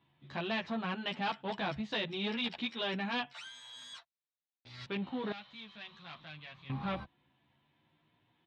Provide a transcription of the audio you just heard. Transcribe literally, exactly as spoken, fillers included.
คันแรกเท่านั้นนะครับโอกาสพิเศษนี้รีบคลิกเลยนะฮะเป็นคู่รักที่แฟนคลับต่างอยากเห็นภาพ